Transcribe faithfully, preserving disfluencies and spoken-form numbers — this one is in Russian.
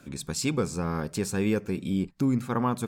Спасибо за те советы и ту информацию,